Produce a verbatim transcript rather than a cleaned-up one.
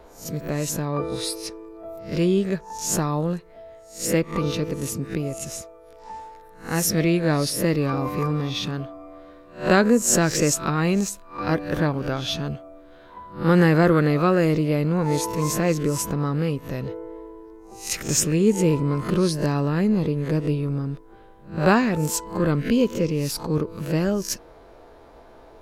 svētais augusts. Rīga, saule, septiņi četrdesmit pieci. Esmu Rīgā uz seriālu filmēšanu. Tagad sāksies ainas ar raudāšanu. Manai varonei Valērijai nomirst viņas aizbilstamā meitene. Cik tas līdzīgi man krustdēla Ainariņa gadījumam. Bērns, kuram pieķeries, kuru velc